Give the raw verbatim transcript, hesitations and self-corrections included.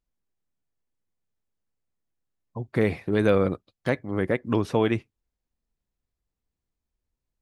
Ok, bây giờ cách về cách đun sôi đi.